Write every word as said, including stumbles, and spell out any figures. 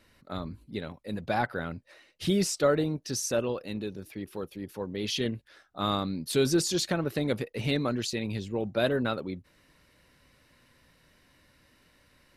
um, you know, in the background. He's starting to settle into the three four three formation. Um, so is this just kind of a thing of him understanding his role better now that we've